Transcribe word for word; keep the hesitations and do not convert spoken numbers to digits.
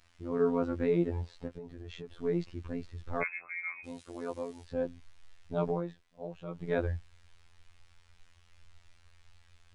The order was obeyed, and stepping to the ship's waist, he placed his power against the whaleboat and said, "Now boys, all shove together."